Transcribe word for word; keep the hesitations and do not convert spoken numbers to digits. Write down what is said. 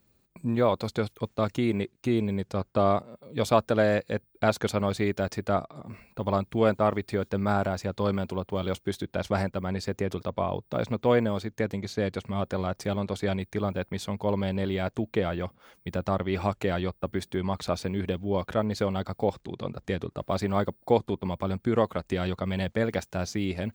Joo, tuosta jos ottaa kiinni, kiinni niin tota, jos ajattelee, että äsken sanoi siitä, että sitä tavallaan tuen tarvitsijoiden määrää siellä toimeentulotuella, jos pystyttäisiin vähentämään, niin se tietyllä tapaa auttaisi. No toinen on sitten tietenkin se, että jos me ajatellaan, että siellä on tosiaan niitä tilanteita, missä on kolmea neljää tukea jo, mitä tarvii hakea, jotta pystyy maksaa sen yhden vuokran, niin se on aika kohtuutonta tietyllä tapaa. Siinä on aika kohtuuttoman paljon byrokratiaa, joka menee pelkästään siihen,